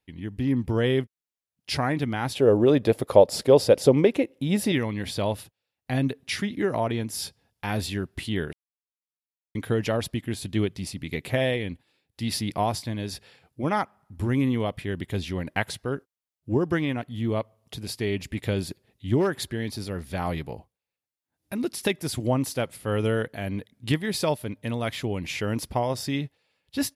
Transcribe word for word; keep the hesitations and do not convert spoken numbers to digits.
You're being brave, trying to master a really difficult skill set. So make it easier on yourself and treat your audience as your peers. Encourage our speakers to do at D C B K K and D C Austin is we're not bringing you up here because you're an expert. We're bringing you up to the stage because your experiences are valuable. And let's take this one step further and give yourself an intellectual insurance policy. Just